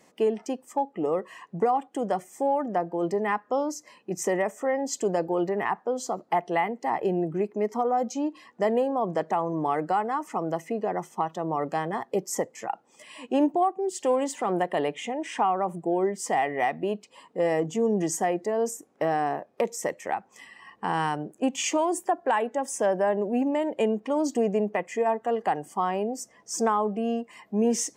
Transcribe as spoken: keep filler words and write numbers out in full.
Celtic folklore brought to the fore the golden apples. It's a reference to the golden apples of Atlanta in Greek mythology, the name of the town Morgana from the figure of Fata Morgana, et cetera. Important stories from the collection: Shower of Gold, Sad Rabbit, uh, June recitals, uh, et cetera. Um, it shows the plight of southern women enclosed within patriarchal confines. Snowy, Miss